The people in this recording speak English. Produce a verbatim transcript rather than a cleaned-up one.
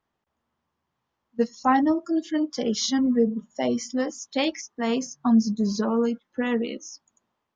The final confrontation with the Faceless takes place on the desolate prairies.